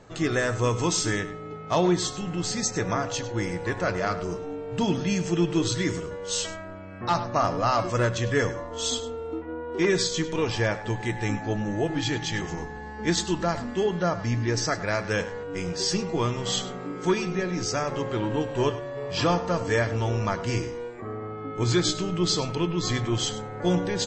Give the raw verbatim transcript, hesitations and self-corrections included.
que leva você ao estudo sistemático e detalhado do Livro dos Livros, a Palavra de Deus. Este projeto que tem como objetivo estudar toda a Bíblia Sagrada em cinco anos foi idealizado pelo doutor J. Vernon McGee. Os estudos são produzidos com